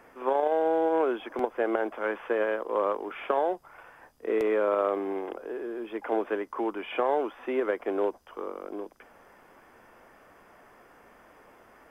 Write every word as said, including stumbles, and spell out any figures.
Avant, j'ai commencé à m'intéresser euh, au chant et euh, j'ai commencé les cours de chant aussi avec une autre, une autre